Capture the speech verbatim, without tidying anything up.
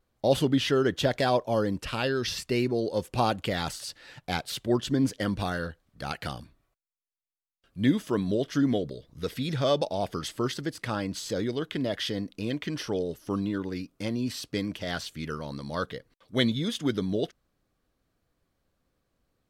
Also, be sure to check out our entire stable of podcasts at sportsmans empire dot com. New from Moultrie Mobile, the Feed Hub offers first-of-its-kind cellular connection and control for nearly any spin cast feeder on the market. When used with the Moultrie